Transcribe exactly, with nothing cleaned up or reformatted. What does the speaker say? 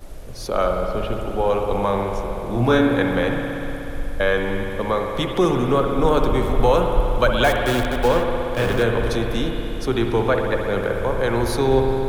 uh, social football amongst women and men, and among people who do not know how to play football but like playing football and they don't have opportunity, so they provide that kind of platform. And also